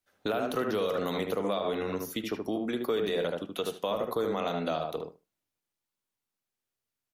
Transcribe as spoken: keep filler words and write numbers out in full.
L'altro giorno mi trovavo in un ufficio pubblico ed era tutto sporco e malandato.